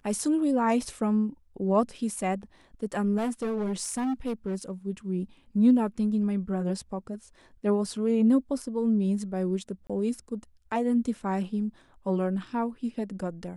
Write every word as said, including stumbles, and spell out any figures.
I soon realized from what he said that unless there were some papers of which we knew nothing in my brother's pockets, there was really no possible means by which the police could identify him or learn how he had got there.